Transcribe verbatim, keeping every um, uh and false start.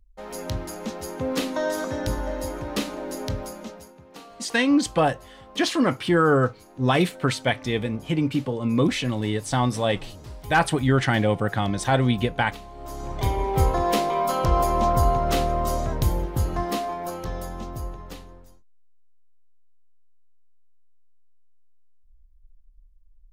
Things, but just from a pure life perspective and hitting people emotionally, it sounds like that's what you're trying to overcome, is how do we get back?